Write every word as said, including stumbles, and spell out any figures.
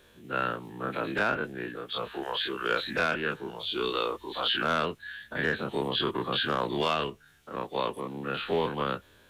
d'Andrade, mais dans sa formació universitària, formació de professional, aquesta formació professional dual, en la qual quan un es forma